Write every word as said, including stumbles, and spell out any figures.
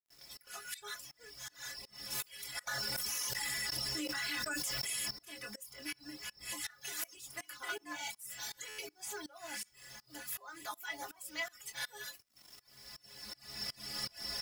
Lieber Herrgott, der du bist im Himmel, kann nicht wegrennen jetzt. Wir müssen los, bevor im Dorf einer was merkt.